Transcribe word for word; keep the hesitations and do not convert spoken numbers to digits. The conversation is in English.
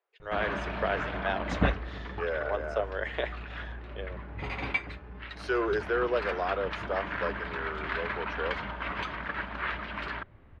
can ride a surprising amount yeah, one yeah. summer. yeah. So is there like a lot of stuff like in your local trails?